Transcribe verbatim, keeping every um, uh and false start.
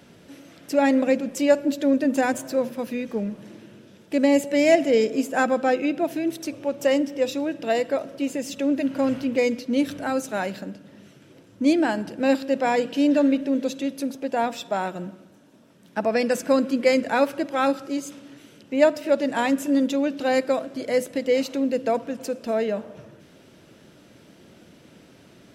zu einem reduzierten Stundensatz zur Verfügung. Gemäß B L D ist aber bei über fünfzig Prozent der Schulträger dieses Stundenkontingent nicht ausreichend. Niemand möchte bei Kindern mit Unterstützungsbedarf sparen. Aber wenn das Kontingent aufgebraucht ist, wird für den einzelnen Schulträger die S P D-Stunde doppelt so teuer.